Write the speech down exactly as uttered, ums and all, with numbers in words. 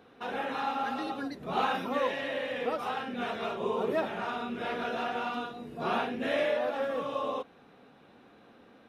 पंडित पंडित